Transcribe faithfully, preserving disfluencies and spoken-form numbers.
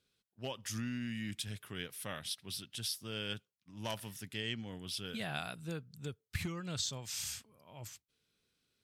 what drew you to Hickory at first? Was it just the love of the game, or was it? Yeah, the the pureness of of